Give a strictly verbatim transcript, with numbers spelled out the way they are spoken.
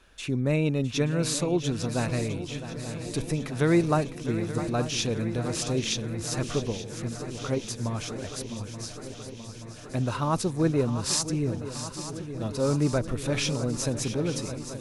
humane and generous soldiers of that age, to think very lightly of the bloodshed and devastation inseparable from the great martial exploits. And the heart of William was steeled, not only by professional insensibility,